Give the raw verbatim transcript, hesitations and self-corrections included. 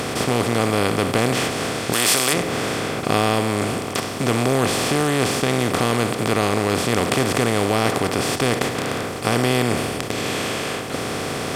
smoking on the, the bench recently. Um, the more serious thing you commented on was, you know, kids getting a whack with a stick. I mean,